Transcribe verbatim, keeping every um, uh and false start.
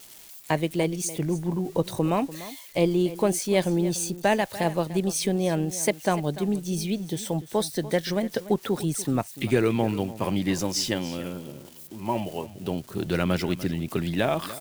avec la liste Louboulou autrement. Elle est conseillère municipale après avoir démissionné en septembre deux mille dix-huit de son poste d'adjointe au tourisme. Également donc parmi les anciens euh, membres donc, de la majorité de Nicole Villard.